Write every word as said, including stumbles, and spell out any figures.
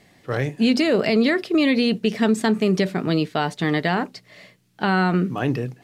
Right? You do. And your community becomes something different when you foster and adopt. Um, Mine did.